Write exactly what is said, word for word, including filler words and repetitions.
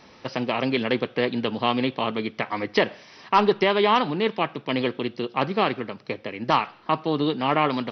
சங்க அரங்கில் நடைபெற்ற இந்த முகாமினை பார்வையிட்ட அமைச்சர் அங்கு தேவையான முன்னேற்பாட்டு பணிகள் குறித்து அதிகாரிகளிடம் கேட்டறிந்தார். அப்போது நாடாளுமன்ற